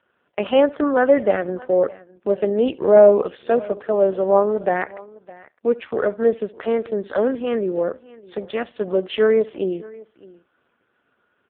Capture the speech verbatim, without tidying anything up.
A handsome leather davenport, with a neat row of sofa pillows along the back, which were of Missus Panton's own handiwork, suggested luxurious ease.